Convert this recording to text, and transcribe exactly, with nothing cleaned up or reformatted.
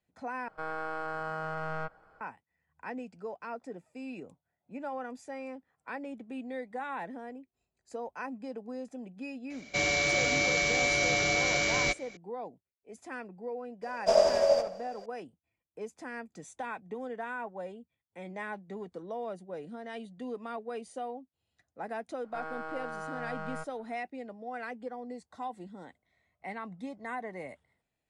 cloud. I need to go out to the field. You know what I'm saying? I need to be near God, honey, so I can get the wisdom to give you. Tell you what God said to grow. It's time to grow in God. It's time for a better way. It's time to stop doing it our way and now do it the Lord's way. Honey, I used to do it my way, so like I told you about them Pepsis, honey, I get so happy in the morning. I get on this coffee hunt, and I'm getting out of that.